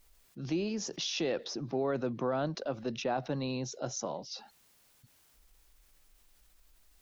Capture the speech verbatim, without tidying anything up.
These ships bore the brunt of the Japanese assault.